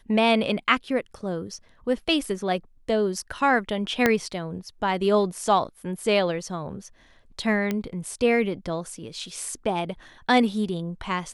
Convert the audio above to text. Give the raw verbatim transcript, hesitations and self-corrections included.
Men in accurate clothes, with faces like those carved on cherry stones by the old salts and sailors' homes, turned and stared at Dulcie as she sped, unheeding, past